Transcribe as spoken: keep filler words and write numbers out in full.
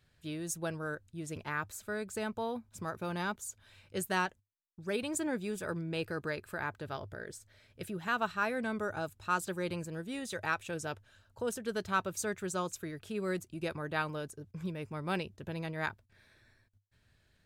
reviews when we're using apps, for example, smartphone apps, is that ratings and reviews are make or break for app developers. If you have a higher number of positive ratings and reviews, your app shows up closer to the top of search results for your keywords, you get more downloads, you make more money, depending on your app.